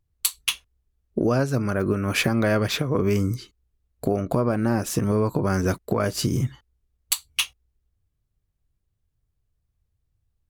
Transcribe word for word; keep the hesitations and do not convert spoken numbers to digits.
Waaza Marago noshangayo abashaho baingi kwonka abanaasi nibo bakubanza kukwatiina.